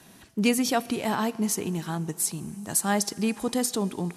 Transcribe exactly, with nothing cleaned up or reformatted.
die sich auf die Ereignisse in Iran beziehen, das heißt die Proteste und